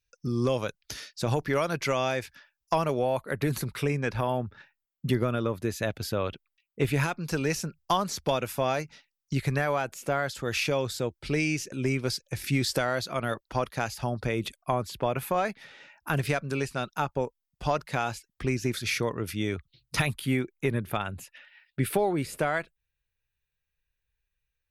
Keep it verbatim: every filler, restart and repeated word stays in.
love it. So I hope you're on a drive, on a walk, or doing some cleaning at home. You're going to love this episode. If you happen to listen on Spotify, you can now add stars to our show. So please leave us a few stars on our podcast homepage on Spotify. And if you happen to listen on Apple Podcast, please leave us a short review. Thank you in advance. Before we start,